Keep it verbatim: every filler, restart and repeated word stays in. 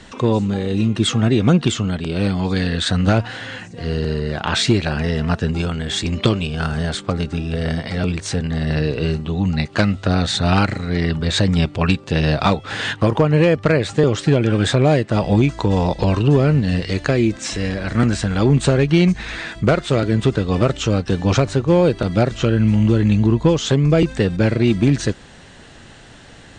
Eginkizunari, emankizunari, eh, hobe esan da, eh, hasiera eh, ematen dion eh, sintonia, eh, aspalditik eh, erabiltzen eh, dugun kanta zahar eh, bezaine polite hau. Gaurkoan ere prest, eh, ostiralero bezala eta ohiko orduan eh, Ekaitz eh, Hernandezen laguntzarekin bertsoak entzuteko, bertsoak gozatzeko eta bertsoaren munduaren inguruko zenbait berri biltzeko.